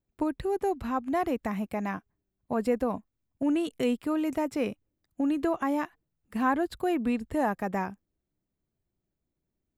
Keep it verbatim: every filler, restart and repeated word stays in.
ᱯᱟᱹᱴᱷᱩᱣᱟᱹ ᱫᱚ ᱵᱷᱟᱵᱽᱱᱟ ᱨᱮᱭ ᱛᱟᱦᱮᱸ ᱠᱟᱱᱟ ᱚᱡᱮᱫᱚ ᱩᱱᱤᱭ ᱟᱹᱭᱠᱟᱹᱣ ᱞᱮᱫᱟ ᱡᱮ ᱩᱱᱤ ᱫᱚ ᱟᱭᱟᱜ ᱜᱷᱟᱨᱚᱸᱡᱽ ᱠᱚᱭ ᱵᱤᱨᱛᱷᱟᱹ ᱟᱠᱟᱫᱟ ᱾